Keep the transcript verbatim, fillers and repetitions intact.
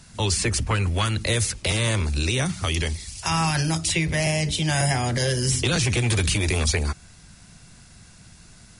oh six point one F M. Leah, how are you doing? Ah, uh, not too bad. You know how it is. You know, I should get into the Kiwi thing of saying